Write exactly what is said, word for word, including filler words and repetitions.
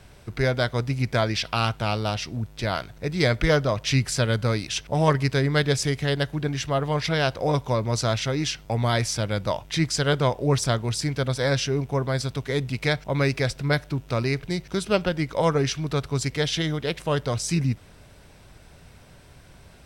példák a digitális átállás útján. Egy ilyen példa a Csíkszereda is. A Hargitai megyeszékhelynek ugyanis már van saját alkalmazása is, a MySereda. Csíkszereda országos szinten az első önkormányzatok egyike, amelyik ezt meg tudta lépni, közben pedig arra is mutatkozik esély, hogy egyfajta szili